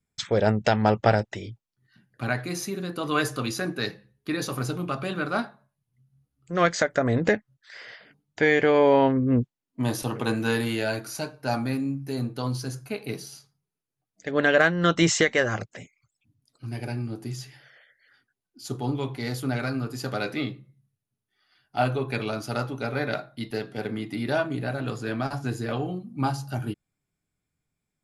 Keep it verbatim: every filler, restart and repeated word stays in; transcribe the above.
fueran tan mal para ti. ¿Para qué sirve todo esto, Vicente? ¿Quieres ofrecerme un papel, verdad? No exactamente, pero mm, Me sorprendería exactamente entonces qué es. tengo una gran noticia que darte. Una gran noticia. Supongo que es una gran noticia para ti. Algo que relanzará tu carrera y te permitirá mirar a los demás desde aún más arriba.